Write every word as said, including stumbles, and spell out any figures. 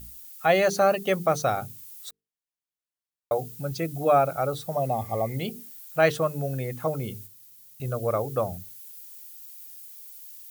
I S R केम्पासआ मोनसे गुवार आरो समायना हालामनि रायसन मुंनि थावनि, श्रीनगराव दं।